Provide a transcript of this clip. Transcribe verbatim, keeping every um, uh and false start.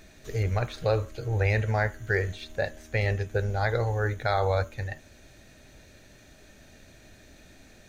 a much-loved landmark bridge that spanned the Nagahori-gawa Canal.